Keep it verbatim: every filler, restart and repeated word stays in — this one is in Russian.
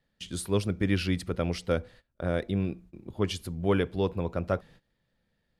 сложно пережить, потому что э, им хочется более плотного контакта.